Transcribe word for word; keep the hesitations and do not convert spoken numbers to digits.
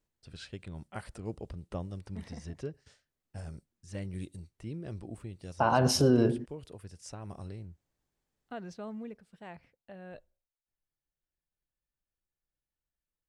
de verschrikking om achterop op een tandem te moeten zitten. Um, zijn jullie een team en beoefen jullie dat ah, als een teamsport of is het samen alleen? Oh, dat is wel een moeilijke vraag. Uh,